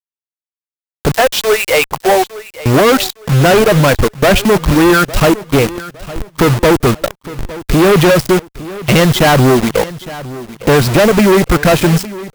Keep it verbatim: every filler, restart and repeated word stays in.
Potentially a, quote, worst night of my professional career type game for both of them, P O Joseph and Chad Rubidoux. There's gonna be repercussions,